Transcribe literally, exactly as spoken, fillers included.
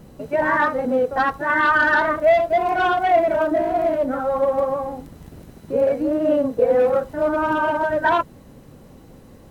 Ya de mi pasar, que quiero ver o menos, que bien que os soy la